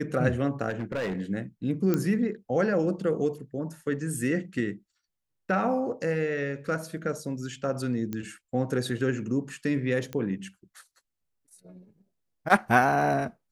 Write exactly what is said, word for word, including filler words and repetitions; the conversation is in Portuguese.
que traz vantagem para eles, né? Inclusive, olha, outro, outro ponto foi dizer que tal é, classificação dos Estados Unidos contra esses dois grupos tem viés político.